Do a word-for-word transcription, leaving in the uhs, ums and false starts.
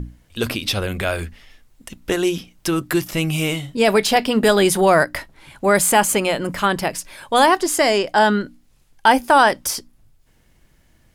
look at each other and go, did Billy do a good thing here? Yeah, we're checking Billy's work. We're assessing it in the context. Well, I have to say, um, I thought